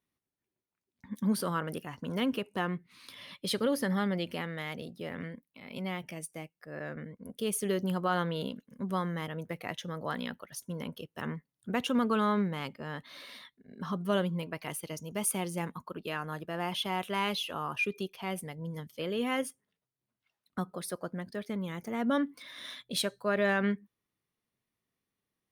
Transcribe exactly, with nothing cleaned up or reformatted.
huszonharmadikát mindenképpen, és akkor huszonharmadikán már így öm, én elkezdek öm, készülődni, ha valami van már, amit be kell csomagolni, akkor azt mindenképpen becsomagolom, meg ö, ha valamit még be kell szerezni, beszerzem, akkor ugye a nagy bevásárlás a sütikhez, meg mindenféléhez, akkor szokott megtörténni általában, és akkor öm,